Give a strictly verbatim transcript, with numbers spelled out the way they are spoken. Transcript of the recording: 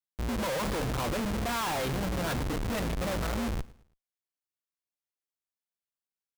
บอกว่าส่งเขาไม่ได้ที่มันอาจจะเป็นเพื่อนก็ได้มั้ง